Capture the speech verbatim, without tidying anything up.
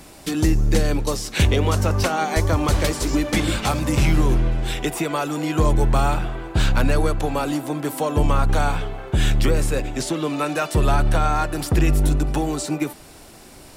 To lead them, cause in Watacha I can make I see Billy. I'm the hero. It's a maluni logo bar. And I wear my leave when before my car. Dress it, it's all nanda to laka. Them straight to the bones and give.